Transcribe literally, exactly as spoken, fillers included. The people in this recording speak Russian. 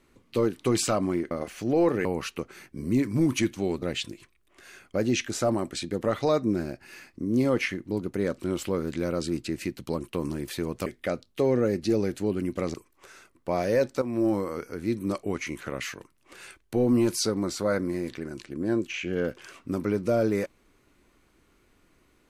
той, той самой флоры, что мучит воду брачной. Водичка сама по себе прохладная, не очень благоприятные условия для развития фитопланктона и всего того, которое делает воду непрозрачной. Поэтому видно очень хорошо. Помнится, мы с вами, Климент Климентович, наблюдали